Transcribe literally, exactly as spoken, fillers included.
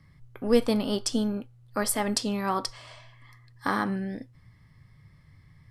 with an eighteen or seventeen year old, um,